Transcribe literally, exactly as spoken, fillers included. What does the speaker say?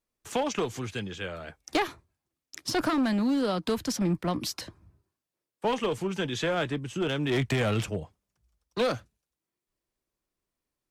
Foreslå fuldstændig særeje? Ja. Så kommer man ud og dufter som en blomst. Foreslå fuldstændig særeje, det betyder nemlig ikke det, alle tror. Ja.